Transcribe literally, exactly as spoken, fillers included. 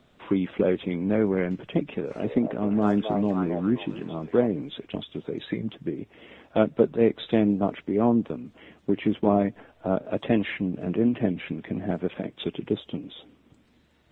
free-floating nowhere in particular. I think our minds are normally rooted in our brains, just as they seem to be, uh, but they extend much beyond them, which is why uh, attention and intention can have effects at a distance.